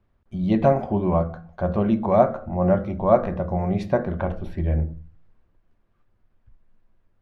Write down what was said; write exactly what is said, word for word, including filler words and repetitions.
Hiletan juduak, katolikoak, monarkikoak eta komunistak elkartu ziren.